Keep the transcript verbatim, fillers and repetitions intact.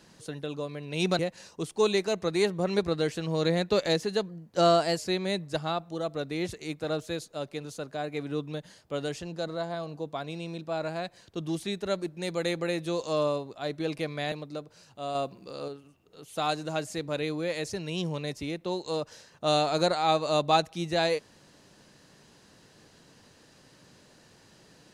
Central government नहीं बनी है, उसको लेकर प्रदेश भर में प्रदर्शन हो रहे हैं। तो ऐसे जब आ, ऐसे में जहां पूरा प्रदेश एक तरफ से आ, केंद्र सरकार के विरोध में प्रदर्शन कर रहा है, उनको पानी नहीं मिल पा रहा है, तो दूसरी तरफ इतने बड़े बड़े जो आईपीएल के मैच मतलब आ, आ, साज धाज से भरे हुए ऐसे नहीं होने चाहिए। तो आ, आ, अगर आ, आ, बात की जाए